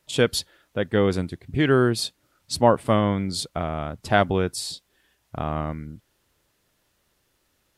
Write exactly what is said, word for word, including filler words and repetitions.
chips that goes into computers, smartphones, uh, tablets, um,